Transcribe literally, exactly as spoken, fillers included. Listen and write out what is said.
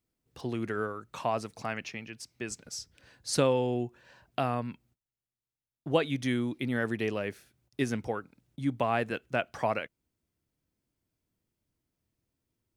polluter or cause of climate change. It's business. So um, what you do in your everyday life is important. You buy that, that product.